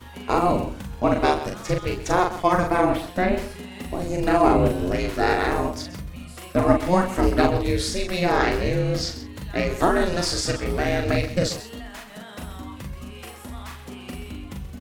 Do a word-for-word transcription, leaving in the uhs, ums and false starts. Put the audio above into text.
Oh, what about the tippy-top part of our space? Well, you know I wouldn't leave that out. The report from W C B I News. A Vernon, Mississippi man made history.